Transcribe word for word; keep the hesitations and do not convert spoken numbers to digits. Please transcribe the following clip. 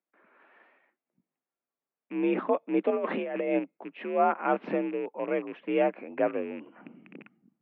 Mitologiaren kutsua hartzen du horrek guztiak gaur egun.